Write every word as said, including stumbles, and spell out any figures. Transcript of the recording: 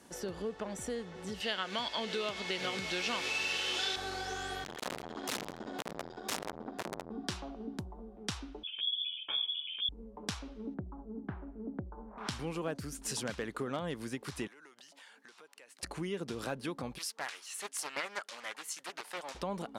Se repenser différemment en dehors des normes de genre. Bonjour à tous, je m'appelle Colin et vous écoutez Le Lobby, le podcast queer de Radio Campus Paris. Cette semaine, on a décidé de faire entendre